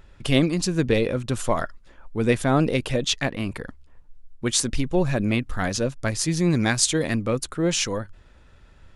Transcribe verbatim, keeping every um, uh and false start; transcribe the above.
They came into the bay of Dhofar, where they found a ketch at anchor, which the people had made prize of by seizing the master and boat's crew ashore.